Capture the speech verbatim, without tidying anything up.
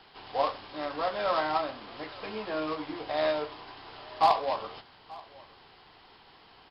Well, you know, running around, and next thing you know, you have hot water.